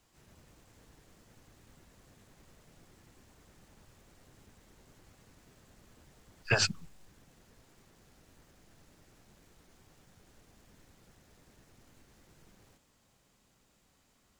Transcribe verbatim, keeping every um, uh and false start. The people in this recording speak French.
C'est ça.